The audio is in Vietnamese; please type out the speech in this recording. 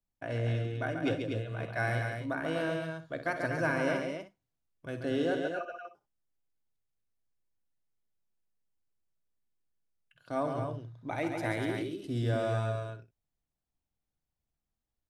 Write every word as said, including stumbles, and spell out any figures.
Cái bãi biển biển bãi cái bãi ờ, bãi cát trắng dài ấy, mày thấy không? Bãi cháy thì ờ,